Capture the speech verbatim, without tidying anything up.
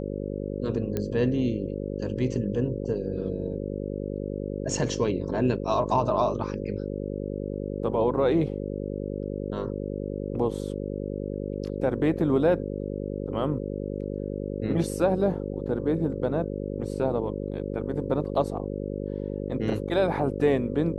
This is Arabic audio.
أنا بالنسبة لي تربية البنت آه، أسهل شوية، على الأقل أبقى أقدر أقدر أحكمها. طب اقول رأيي. آه. بص، تربية الولاد تمام مم. مش سهلة، وتربية البنات مش سهلة برضه. يعني تربية البنات أصعب. انت في مم. كلا الحالتين بنت